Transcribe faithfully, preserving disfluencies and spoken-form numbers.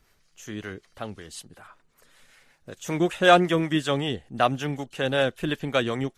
주의를 당부했습니다. 중국 해안경비정이 남중국해 내 필리핀과 영육